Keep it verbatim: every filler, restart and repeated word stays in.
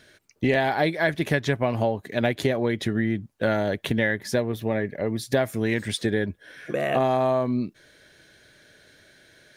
Yeah, I, I have to catch up on Hulk, and I can't wait to read uh, Canary, because that was what I, I was definitely interested in. Man. Um,